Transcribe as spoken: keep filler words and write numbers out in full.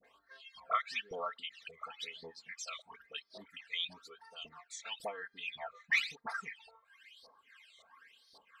I actually really like eating paper tables and stuff with like goofy things with um, Snowfire being out.